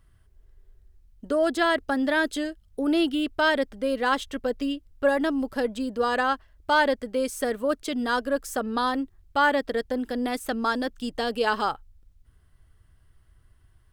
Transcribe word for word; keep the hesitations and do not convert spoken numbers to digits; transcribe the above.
दो ज्हार पंदरां च, उ'नें गी भारत दे राश्ट्रपति प्रणब मुखर्जी द्वारा भारत दे सर्वोच्च नागरक सम्मान भारत रत्न कन्नै सम्मानत कीता गेआ हा।